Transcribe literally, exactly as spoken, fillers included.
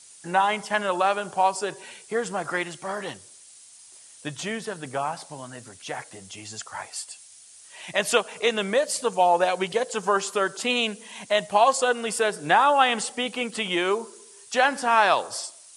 nine, ten, and eleven, Paul said, here's my greatest burden. The Jews have the gospel and they've rejected Jesus Christ. And so in the midst of all that, we get to verse thirteen, and Paul suddenly says, now I am speaking to you, Gentiles.